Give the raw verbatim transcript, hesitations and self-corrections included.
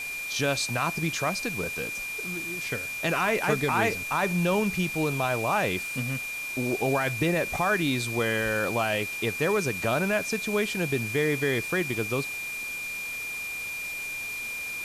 just not to be trusted with it. Sure. And I, For I've, good I, reason. I've known people in my life mm-hmm. w- where I've been at parties where, like, if there was a gun in that situation, I've been very, very afraid because those